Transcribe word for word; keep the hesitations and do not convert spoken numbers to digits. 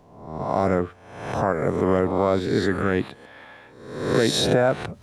auto part of the road was, is a great, great step.